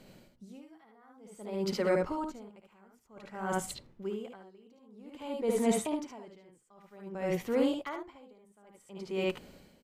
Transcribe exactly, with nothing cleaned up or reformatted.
You are now listening to the Reporting Accounts podcast. We are leading U K business intelligence, offering both free and paid insights into the